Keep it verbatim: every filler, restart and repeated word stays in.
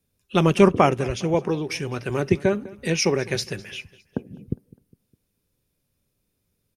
La major part de la seva producció matemàtica és sobre aquests temes.